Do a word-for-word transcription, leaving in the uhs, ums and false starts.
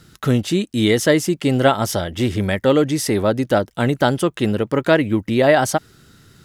खंयचींय ई.एस.आय.सी. केंद्रां आसा जीं हॅमॅटॉलॉजी सेवा दितात आनी तांचो केंद्र प्रकार यू.टी.आय. आसा?